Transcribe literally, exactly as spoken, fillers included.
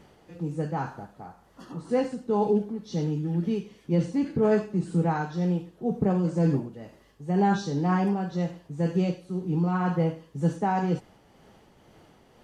zadataka. U sve su to uključeni ljudi, jer svi projekti su rađeni upravo za ljude, za naše najmlađe, za djecu i mlade, za starije.